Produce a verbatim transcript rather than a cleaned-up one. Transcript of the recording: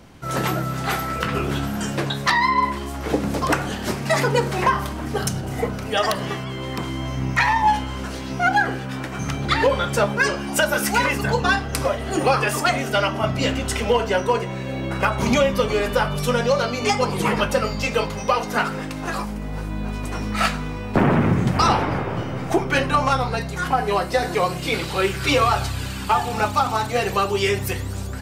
你不要！要不？Mbona mtakuwa? Sasa sikiliza. Ngoja sikiliza, nakwambia kitu kimoja, ngoja. Na kunyoa hizo nywele zako. Si unaniona mimi niko mzima tena mjinga mpumbavu sana. Ah! Kumbe ndio maana mnajifanya wajanja wa mkini kwa hivyo watu. Hapo mnafaa manywele mambo yenze.